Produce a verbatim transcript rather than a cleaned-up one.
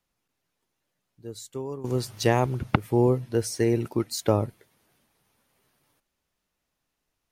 The store was jammed before the sale could start.